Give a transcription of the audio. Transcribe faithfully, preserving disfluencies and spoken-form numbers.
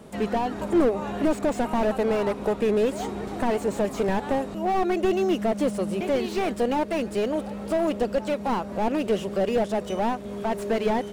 Spital? Nu, nu scos afară femeile cu copii mici, care sunt sărcinate. Oameni de nimic, ce să zic, neglijență, neatenție, nu se uită că ce fac, dar nu-i de jucărie așa ceva, v-ați speriat?